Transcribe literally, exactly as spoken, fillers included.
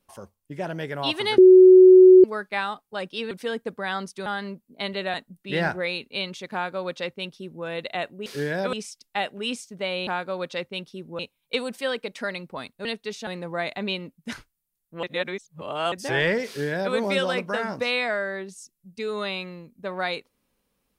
You got to make an offer. Even if work out, like even feel like the Browns doing ended up being yeah. great in Chicago, which I think he would at least, yeah. at least, at least they Chicago, which I think he would. It would feel like a turning point. Even if Deshaun the right, I mean, what did we see? Yeah, it would feel like the, the Bears doing the right